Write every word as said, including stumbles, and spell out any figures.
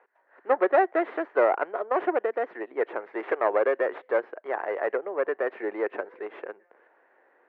No, but that that's just the. I'm not, I'm not sure whether that's really a translation or whether that's just. Yeah, I, I don't know whether that's really a translation.